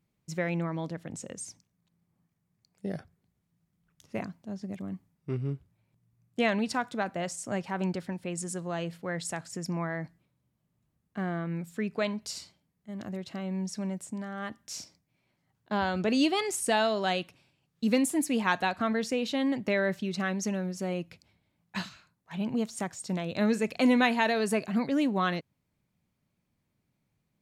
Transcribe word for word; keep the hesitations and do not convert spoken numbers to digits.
very normal differences. Yeah. So yeah, that was a good one. Mm-hmm. Yeah, and we talked about this, like having different phases of life where sex is more um, frequent and other times when it's not. Um, but even so, like, even since we had that conversation, there were a few times when I was like, oh, why didn't we have sex tonight? And I was like, and in my head, I was like, I don't really want it.